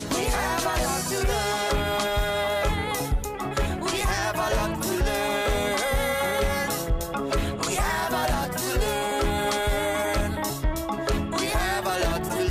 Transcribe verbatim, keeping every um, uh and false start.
We have a lot to learn. We have a lot to learn. We have a lot to learn. We have a lot to learn.